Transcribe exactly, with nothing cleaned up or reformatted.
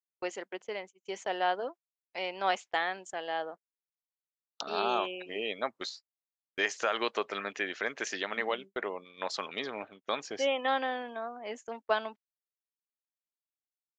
Pues el pretzel en sí sí es salado, eh, no es tan salado. Ah, Y okey. No, pues, es algo totalmente diferente. Se llaman igual, Ujú. pero no son lo mismo, entonces. Sí, no, no, no, no, es un pan un